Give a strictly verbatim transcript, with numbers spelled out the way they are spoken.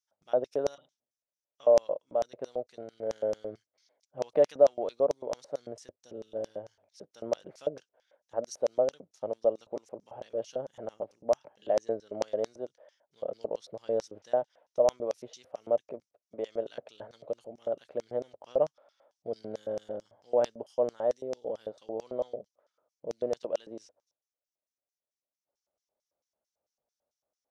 بعد كده آه، بعد كده ممكن هو كده، كده هو إيجاره بيبقى مثلًا من ستة ل ستة الم الفجر لحد ستة المغرب، فنفضل ده كلّه في البحر يا باشا، إحنا في البحر، اللي عايز ينزل المَيّة ننزل، ن نرقص، نهيص، بتاع، طبعًا بيبقى في chef على المركب بيعمل الأكل، إحنا ممكن ناخد معانا الأكل من هنا من القاهرة ون هو هيطبخه لنا عادي وهيسوّيه لنا و والدنيا تبقى لذيذة.